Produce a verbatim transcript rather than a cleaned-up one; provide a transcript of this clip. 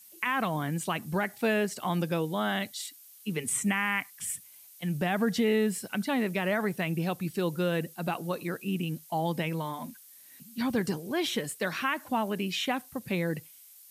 add-ons like breakfast, on-the-go lunch, even snacks and beverages. I'm telling you, they've got everything to help you feel good about what you're eating all day long. Y'all, they're delicious. They're high-quality, chef-prepared,